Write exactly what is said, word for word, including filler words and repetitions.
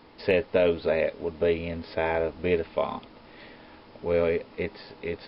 set those at would be inside of Bitafont. Well, it, it's it's